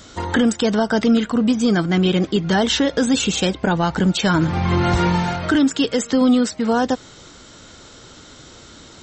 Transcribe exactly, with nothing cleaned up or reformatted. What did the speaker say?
Крымский адвокат Эмиль Курбединов намерен и дальше защищать права крымчан. Крымский СТО не успевает